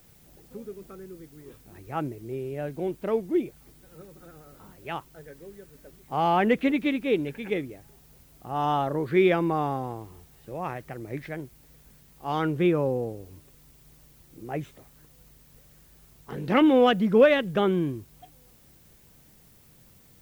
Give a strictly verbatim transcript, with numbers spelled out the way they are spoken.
Tu de contar nu guia. Ah ja, me me gon trou guia. Ah ja. Ah niki niki niki niki guia. Ah Rosia ma so het almeisen aan vio meister. Andramo di goiat gan